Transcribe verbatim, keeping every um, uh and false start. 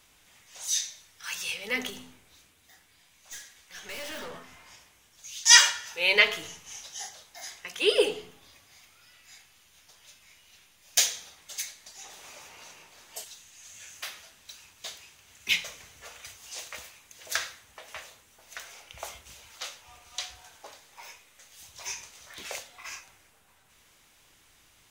Oye, ven aquí. Perro. Ven aquí. Aquí.